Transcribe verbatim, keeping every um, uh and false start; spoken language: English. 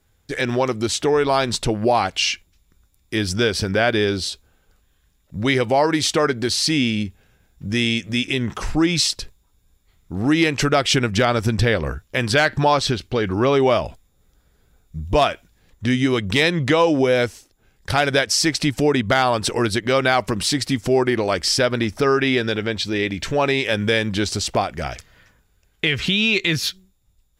And one of the storylines to watch is this, and that is we have already started to see the the increased reintroduction of Jonathan Taylor. And Zach Moss has played really well. But do you again go with kind of that sixty forty balance, or does it go now from sixty forty to like seventy thirty and then eventually eighty twenty and then just a spot guy? If he is